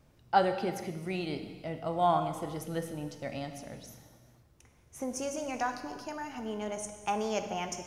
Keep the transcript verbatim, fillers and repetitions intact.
other kids could read it along instead of just listening to their answers. Since using your document camera, have you noticed any advantages